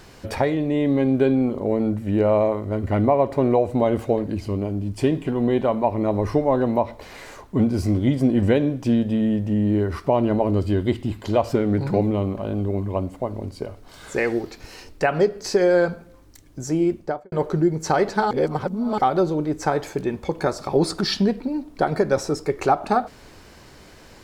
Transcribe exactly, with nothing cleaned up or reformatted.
Teilnehmenden und wir werden keinen Marathon laufen, meine Frau und ich, sondern die zehn Kilometer machen, haben wir schon mal gemacht. Und es ist ein Riesen-Event. Die, die, die Spanier machen das hier richtig klasse mit Trommlern und allen drum und dran. Freuen wir uns sehr. Sehr gut. Damit äh, Sie dafür noch genügend Zeit haben, wir haben gerade so die Zeit für den Podcast rausgeschnitten. Danke, dass es geklappt hat.